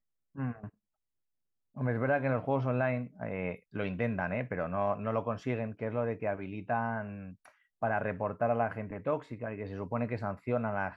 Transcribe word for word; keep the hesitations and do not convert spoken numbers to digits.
Mm. Hombre, es verdad que en los juegos online eh, lo intentan, ¿eh? Pero no, no lo consiguen, que es lo de que habilitan para reportar a la gente tóxica y que se supone que sancionan a la